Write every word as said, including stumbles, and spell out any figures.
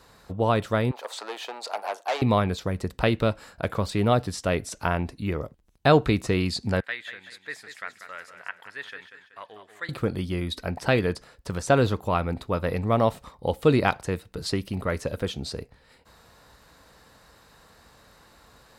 a wide range of solutions and has A- rated paper across the United States and Europe. L P Ts, novations, business transfers and acquisition are all frequently used and tailored to the seller's requirement, whether in runoff or fully active but seeking greater efficiency.